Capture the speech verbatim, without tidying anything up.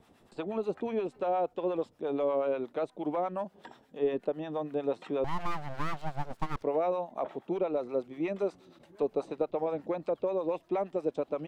Según los estudios está todo los, lo, el casco urbano, eh, también donde las ciudadanas están aprobado, a futuro las, las viviendas, todo, se está tomado en cuenta todo, dos plantas de tratamiento.